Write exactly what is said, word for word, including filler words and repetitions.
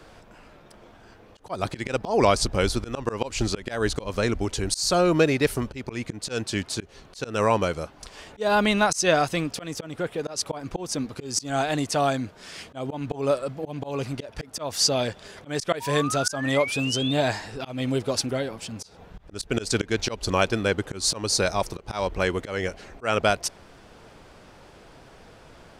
Quite lucky to get a bowl, I suppose, with the number of options that Gary's got available to him. So many different people he can turn to to turn their arm over. Yeah, I mean, that's yeah. I think twenty twenty cricket, that's quite important because, you know, any time, you know, one bowler one bowler can get picked off. So I mean, it's great for him to have so many options, and yeah, I mean, we've got some great options. And the spinners did a good job tonight, didn't they? Because Somerset, after the power play, were going at around about